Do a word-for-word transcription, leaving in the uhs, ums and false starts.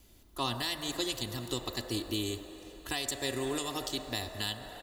ก่อนหน้านี้เขายังเห็นทำตัวปกติดีใครจะไปรู้แล้วว่าเขาคิดแบบนั้น